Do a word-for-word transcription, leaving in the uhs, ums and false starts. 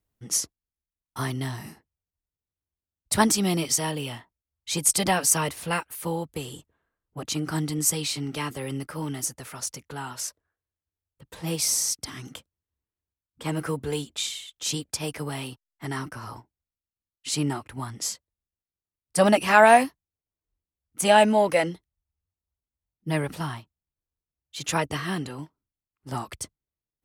I know. Twenty minutes earlier, she'd stood outside flat four B, watching condensation gather in the corners of the frosted glass. The place stank. Chemical bleach, cheap takeaway, and alcohol. She knocked once. Dominic Harrow? T I Morgan? No reply. She tried the handle. Locked.